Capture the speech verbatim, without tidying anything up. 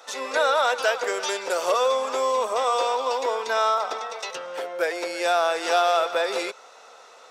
جناتك من هون وهونا بيا يا بي